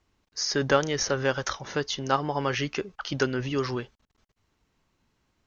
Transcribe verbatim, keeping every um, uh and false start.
Ce dernier s'avère être en fait une armoire magique qui donne vie au jouet.